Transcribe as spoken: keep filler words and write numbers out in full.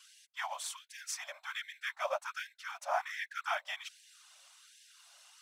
Yavuz Sultan Selim döneminde Galata'dan Kağıthane'ye kadar geniş